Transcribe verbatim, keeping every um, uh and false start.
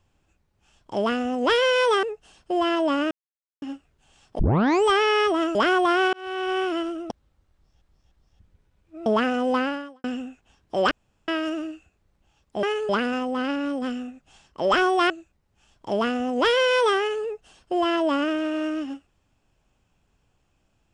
La la la la la la la la la la la la la la la la la la la la la.